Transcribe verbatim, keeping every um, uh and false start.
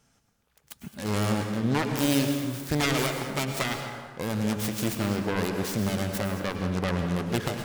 No i w finale Atlanta nie przycisnął go i wyścignął ręce, naprawdę nie dało mi oddychać.